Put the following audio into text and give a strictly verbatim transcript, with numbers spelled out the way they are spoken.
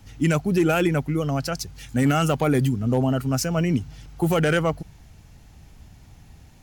inakuja ile hali inakuliwa na wachache na inaanza pale juu. Na ndio maana tunasema nini? Kufa dereva ku